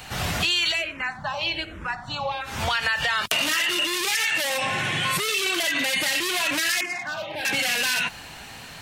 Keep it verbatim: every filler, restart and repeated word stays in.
ile inastahili kupatiwa mwanadamu. Na ndugu yako si yule mmezaliwa naye au kabila lako.